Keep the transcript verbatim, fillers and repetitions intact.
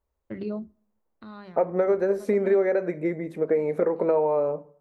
कर लियो। हाँ यार अब मेरे को जैसे सीनरी बहुत। वगैरह दिख गई बीच में कहीं, फिर रुकना हुआ।